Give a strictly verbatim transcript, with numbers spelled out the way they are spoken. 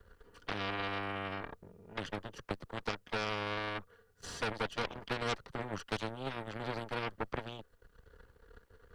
A než na tu třpytku, tak jsem začal inklinovat k tomu muškaření a už mě to zajímalo poprvé